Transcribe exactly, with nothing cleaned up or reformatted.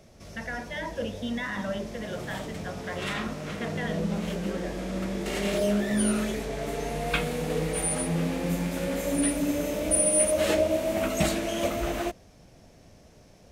La cabecera se origina al oeste de los Alpes australianos, cerca del monte Buller.